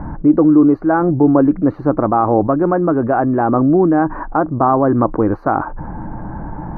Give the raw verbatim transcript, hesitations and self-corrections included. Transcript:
Nitong Lunes lang bumalik na siya sa trabaho, bagaman magagaan lamang muna at bawal mapuwersa.